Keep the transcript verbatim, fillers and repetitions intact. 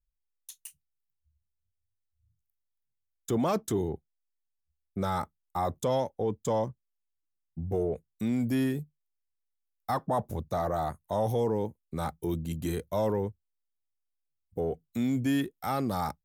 Tomato na-atọ ụtọ bụ ndị akpapụtara ọhụrụ na ogige ọrụ bụ ndị a na